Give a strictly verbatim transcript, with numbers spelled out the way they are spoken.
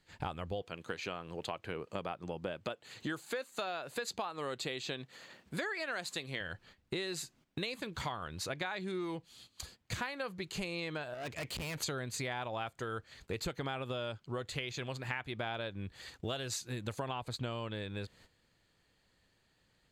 out in their bullpen. Chris Young, we'll talk to about in a little bit. But your fifth uh, fifth spot in the rotation, very interesting here, is Nathan Karns, a guy who kind of became a, a cancer in Seattle after they took him out of the rotation, wasn't happy about it, and let his the front office know and his